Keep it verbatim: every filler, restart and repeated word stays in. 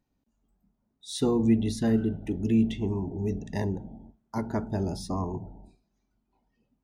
So we decided to greet him with an a cappella song.